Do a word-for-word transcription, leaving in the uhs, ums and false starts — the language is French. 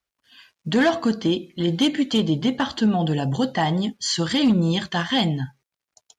De leur côté, les députés des départements de la Bretagne se réunirent à Rennes.